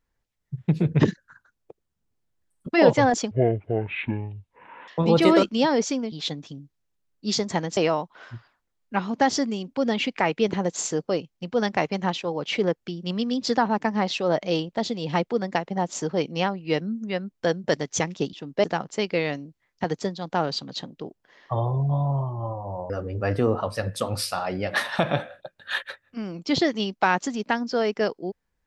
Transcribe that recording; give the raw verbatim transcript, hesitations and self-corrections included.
会有这样的情况发生。你就会我我觉得，你要有信的医生听，医生才能这哦。然后，但是你不能去改变他的词汇，你不能改变他说我去了 B，你明明知道他刚才说了 A，但是你还不能改变他词汇，你要原原本本的讲给准备到这个人他的症状到了什么程度。哦，我明白，就好像装傻一样。嗯，就是你把自己当做一个无